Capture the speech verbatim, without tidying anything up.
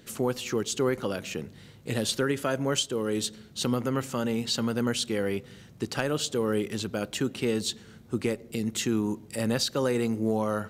fourth short story collection. It has thirty-five more stories. Some of them are funny, some of them are scary. The title story is about two kids who get into an escalating war